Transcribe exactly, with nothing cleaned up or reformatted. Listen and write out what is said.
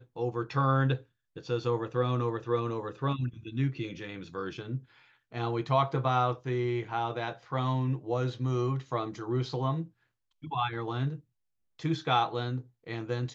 overturned. It says overthrown, overthrown, overthrown in the New King James Version. And we talked about the how that throne was moved from Jerusalem to Ireland, to Scotland, and then